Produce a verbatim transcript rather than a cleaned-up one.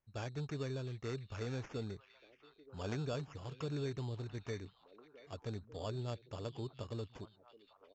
బ్యాటింగ్కి వెళ్లాలంటే భయం వేస్తుంది. మలింగ యార్కర్లు వేయడం మొదలుపెట్టాడు. అతని బాల్ నా తలకు తగలొచ్చు.